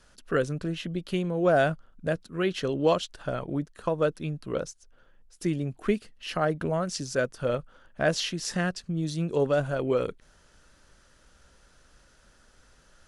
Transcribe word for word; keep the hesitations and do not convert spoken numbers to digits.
Presently she became aware that Rachel watched her with covert interest, stealing quick, shy glances at her as she sat musing over her work.